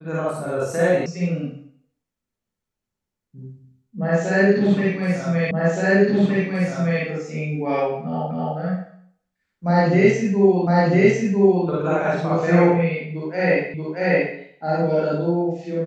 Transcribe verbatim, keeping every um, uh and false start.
da nossa série, sim. Mas série tu não tem conhecimento, mas série tu não tem conhecimento assim igual, não, não, né? Mas esse do, mas esse do, do, do filme, do, é, do, é, agora do filme